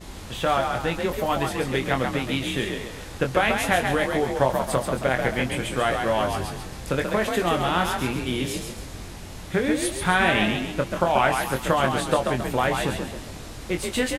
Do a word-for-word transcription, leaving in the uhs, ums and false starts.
So I think you'll find this is going to become a big issue. The banks had record profits off the back of interest rate rises. So the question I'm asking is, who's paying the price for trying to stop inflation? It's just